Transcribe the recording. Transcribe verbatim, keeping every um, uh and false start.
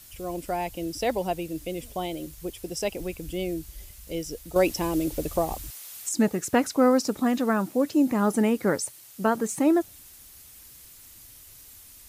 We're on track, and several have even finished planting, which for the second week of June is great timing for the crop. Smith expects growers to plant around fourteen thousand acres, about the same as